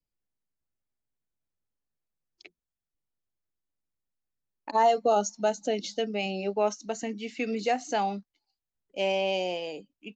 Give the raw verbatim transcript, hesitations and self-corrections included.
Ah, eu gosto bastante também. Eu gosto bastante de filmes de ação. É, e